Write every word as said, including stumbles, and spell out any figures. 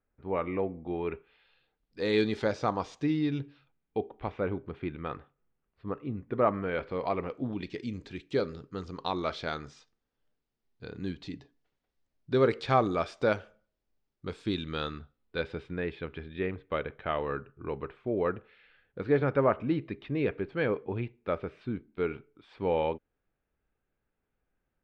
Våra loggor är ungefär samma stil och passar ihop med filmen. Så man inte bara möter alla de här olika intrycken, men som alla känns eh, nutid. Det var det kallaste med filmen The Assassination of Jesse James by the Coward Robert Ford. Jag ska erkänna att det har varit lite knepigt för mig att, att hitta så supersvag